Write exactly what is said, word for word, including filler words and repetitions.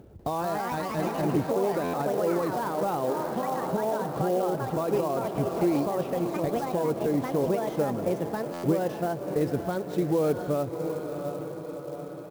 I, and, and before that, I've always felt called by God to preach expository short sermons, which is a fancy word for